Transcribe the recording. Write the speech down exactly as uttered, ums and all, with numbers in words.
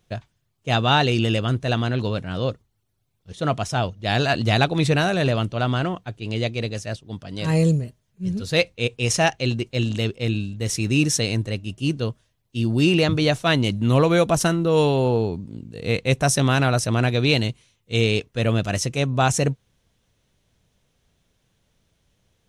que avale y le levante la mano al gobernador. Eso no ha pasado. Ya la, ya la comisionada le levantó la mano a quien ella quiere que sea su compañero. A Elmer. Uh-huh. Entonces, esa, el, el, el decidirse entre Quiquito y William Villafañe, no lo veo pasando esta semana o la semana que viene, eh, pero me parece que va a ser